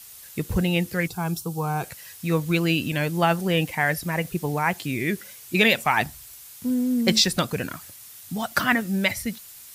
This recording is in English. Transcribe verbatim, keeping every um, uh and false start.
you're putting in three times the work, you're really, you know, lovely and charismatic, people like you, you're going to get fired. Mm. It's just not good enough. What kind of message